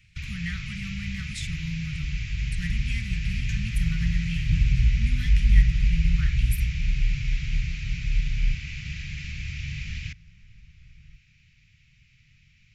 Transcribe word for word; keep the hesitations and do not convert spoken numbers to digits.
Kona uri omwena ucio wa umotho twarithia ringi mita magana meri ni wakinya thukuru-ini wa A C E.